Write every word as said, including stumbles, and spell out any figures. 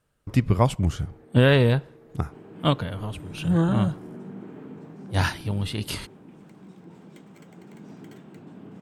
Type Rasmussen. Ja, ja. Nou. Oké, okay, Rasmussen. Ja. Oh. Ja, jongens, ik...